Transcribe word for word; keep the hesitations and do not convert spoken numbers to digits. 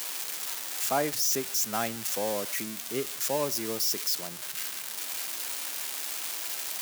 five six nine four three eight four zero six one.